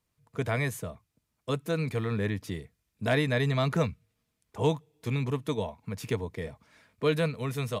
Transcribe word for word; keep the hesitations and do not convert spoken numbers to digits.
그 당에서 어떤 결론을 내릴지 날이 날이니만큼 더욱 두 눈 부릅뜨고 한번 지켜볼게요. 뻘전 오늘 순서